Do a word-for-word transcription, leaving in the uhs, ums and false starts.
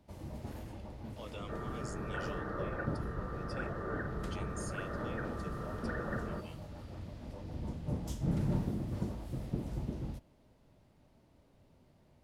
آدم‌ها از نژادهای متفاوتی، جنسیت‌های متفاوتی می‌بینن.